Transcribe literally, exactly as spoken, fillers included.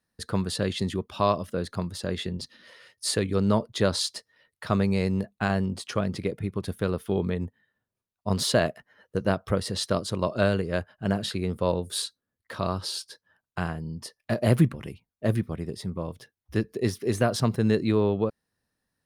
conversations, you're part of those conversations. So you're not just coming in and trying to get people to fill a form in on set, that that process starts a lot earlier and actually involves cast and everybody, everybody that's involved. Is, is that something that you're